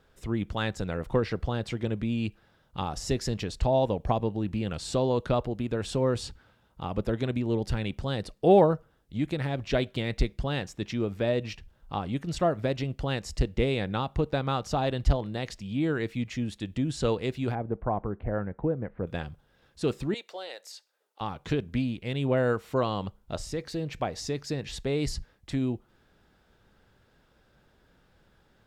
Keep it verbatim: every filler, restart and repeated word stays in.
three plants in there. Of course, your plants are going to be uh, six inches tall. They'll probably be in a solo cup will be their source, uh, but they're going to be little tiny plants. Or you can have gigantic plants that you have vegged. Uh, you can start vegging plants today and not put them outside until next year if you choose to do so, if you have the proper care and equipment for them. So three plants uh, could be anywhere from a six inch by six inch space to